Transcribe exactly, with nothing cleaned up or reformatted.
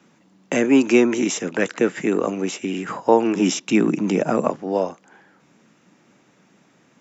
every game is a battlefield on which he hone his skill in the art of war